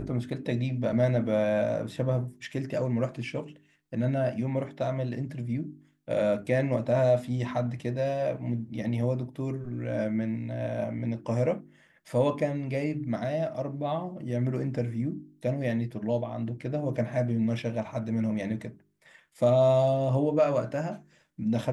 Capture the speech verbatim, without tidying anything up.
انت مشكلتك دي بامانه ب- شبه مشكلتي اول ما رحت الشغل. ان انا يوم ما رحت اعمل انترفيو، كان وقتها في حد كده مد- يعني هو دكتور آه، من آه، من القاهره. فهو كان جايب معاه أربعة يعملوا انترفيو، كانوا يعني طلاب عنده كده، هو كان حابب إنه يشغل حد منهم يعني كده. فهو بقى وقتها دخل